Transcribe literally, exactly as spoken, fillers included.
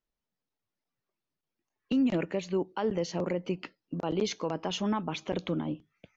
Inork ez du aldez aurretik balizko batasuna baztertu nahi.